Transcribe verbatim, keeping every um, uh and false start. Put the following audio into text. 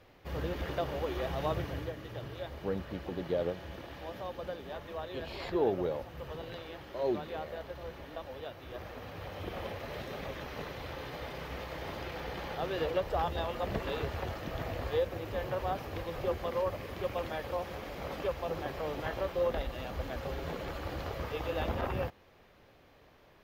थोड़ी ठंडा हो गई है, हवा भी ठंडी ठंडी चल रही है। Bring people together. मौसम बदल गया, दिवाली it sure will. तो बदल नहीं है, oh, दिवाली आते आते थोड़ी ठंडा हो जाती है। अभी देख लो चार लेवल का पुल है, एक नीचे अंडर पास, एक उसके ऊपर रोड, उसके ऊपर मेट्रो, उसके ऊपर मेट्रो मेट्रो दो लाइन है यहाँ पर, मेट्रो एक ही लाइन जा रही है।